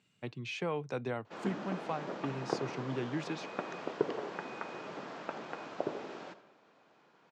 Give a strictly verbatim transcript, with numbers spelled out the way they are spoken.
Ratings show that there are three point five billion social media users